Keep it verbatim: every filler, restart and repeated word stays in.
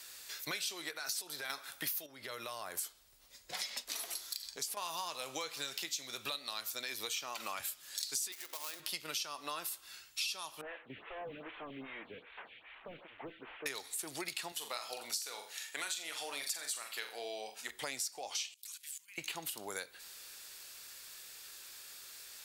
Make sure you get that sorted out before we go live. It's far harder working in the kitchen with a blunt knife than it is with a sharp knife. The secret behind keeping a sharp knife, sharpen it before and every time you use it. Grip the steel. Feel really comfortable about holding the steel. Imagine you're holding a tennis racket or you're playing squash. You've got to be really comfortable with it.